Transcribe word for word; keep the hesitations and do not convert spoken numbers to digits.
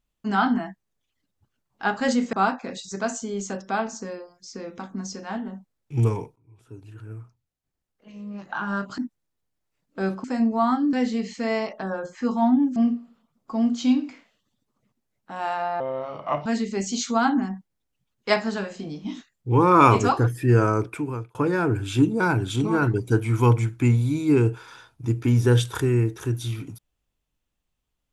None. Après, j'ai fait Pâques. Je sais pas si ça te parle, ce, ce parc national. Non, ça dit rien. Et après, euh, Koh Phangan. Après, j'ai fait euh, Phuong, Phong- Kongching. Euh, après, j'ai fait Sichuan. Et après, j'avais fini. Et Waouh, mais toi? t'as fait un tour incroyable, génial, génial. Ouais. Mais t'as dû voir du pays, euh, des paysages très, très différents.